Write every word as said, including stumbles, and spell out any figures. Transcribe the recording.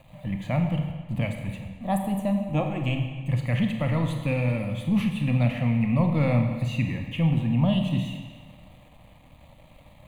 Александр, здравствуйте. Здравствуйте. Добрый день. Расскажите, пожалуйста, слушателям нашим немного о себе. Чем вы занимаетесь?